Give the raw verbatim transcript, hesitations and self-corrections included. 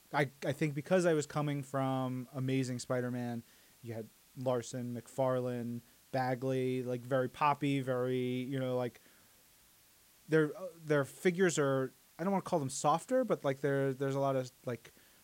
I, I think because I was coming from Amazing Spider-Man, you had Larson, McFarlane, Bagley, like very poppy, very, you know, like their their figures are, I don't want to call them softer, but like there there's a lot of like